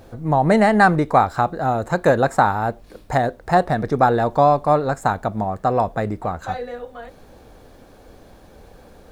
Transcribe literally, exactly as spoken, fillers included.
หมอไม่แนะนำดีกว่าครับถ้าเกิดรักษาแพทย์แพทย์แผนปัจจุบันแล้วก็ก็รักษากับหมอตลอดไปดีกว่าครับ